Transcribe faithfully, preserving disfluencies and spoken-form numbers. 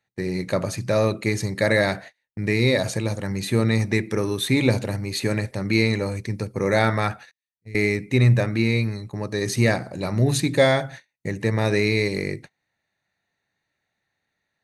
eh, capacitado que se encarga de hacer las transmisiones, de producir las transmisiones también, los distintos programas. Eh, tienen también, como te decía, la música, el tema de